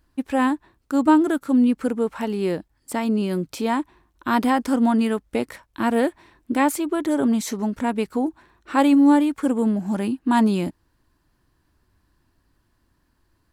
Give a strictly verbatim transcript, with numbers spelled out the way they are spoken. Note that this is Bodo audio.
फ्रा गोबां रोखोमनि फोरबो फालियो, जायनि ओंथिया आधा धर्मनिरपेक्ष आरो गासैबो धोरोमनि सुबुंफ्रा बेखौ हारिमुआरि फोरबो महरै मानियो।